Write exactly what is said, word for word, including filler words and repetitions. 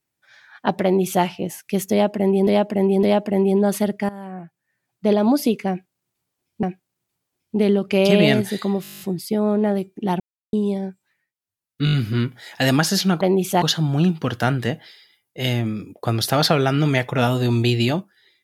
aprendizajes que estoy aprendiendo y aprendiendo y aprendiendo acerca de la música, de lo que Qué es, bien. de cómo funciona, de la armonía. Uh-huh. Además es una cosa muy importante. Eh, cuando estabas hablando me he acordado de un vídeo